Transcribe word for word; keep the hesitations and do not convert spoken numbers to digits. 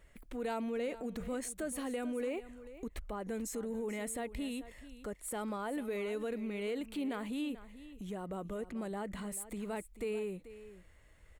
पुरामुळे उद्ध्वस्त झाल्यामुळे उत्पादन सुरू होण्यासाठी कच्चा माल वेळेवर मिळेल की नाही याबाबत मला धास्ती वाटते.